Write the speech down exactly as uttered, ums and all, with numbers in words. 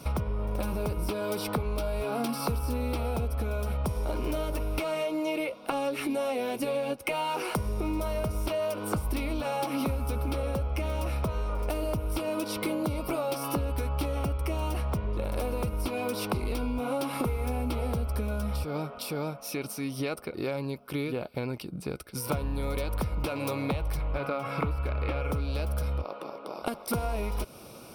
Эта девочка моя сердцеедка, она такая нереальная, детка. В мое сердце стреляет так метко. Эта девочка не просто кокетка, для этой девочки я марионетка. Чё, чё, сердцеедка, я не крит, я Энуки, детка. Звоню редко, да но метко, это русская рулетка. А твои